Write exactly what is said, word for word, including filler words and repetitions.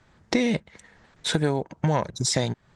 で、それを、まあ、実際に